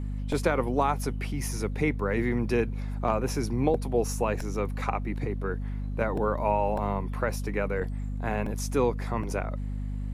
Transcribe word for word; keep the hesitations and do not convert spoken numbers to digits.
just out of lots of pieces of paper. I even did, uh, this is multiple slices of copy paper that were all um, pressed together, and it still comes out.